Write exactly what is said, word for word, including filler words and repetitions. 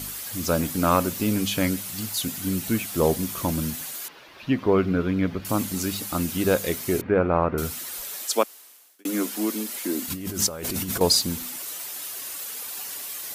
kann seine Gnade denen schenkt, die zu ihm durch Glauben kommen. Vier goldene Ringe befanden sich an jeder Ecke der Lade. Zwei Ringe wurden für jede Seite gegossen.